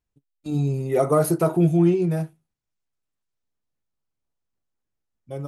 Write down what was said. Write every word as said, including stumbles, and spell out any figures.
E agora você tá com ruim, né?